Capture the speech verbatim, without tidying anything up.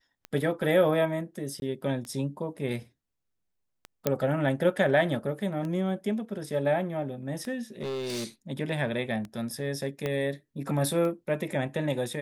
Pues yo creo, obviamente, sí, con el cinco que colocaron online, creo que al año, creo que no al mismo tiempo, pero sí al año, a los meses, eh, ellos les agregan. Entonces hay que ver, y como eso prácticamente el negocio